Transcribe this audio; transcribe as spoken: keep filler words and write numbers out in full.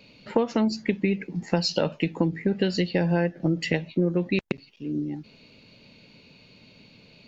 Forschungsgebiet umfasst auch die Computersicherheit und Technologie-Richtlinie.